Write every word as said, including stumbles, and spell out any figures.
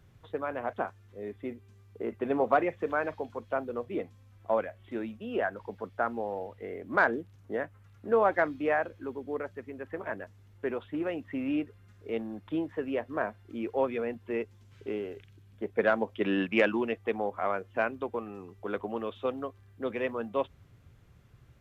semanas atrás. Es decir, eh, tenemos varias semanas comportándonos bien. Ahora, si hoy día nos comportamos eh, mal, ¿ya?, no va a cambiar lo que ocurra este fin de semana, pero sí va a incidir en quince días más, y obviamente eh, que esperamos que el día lunes estemos avanzando con, con la comuna de Osorno. No queremos en dos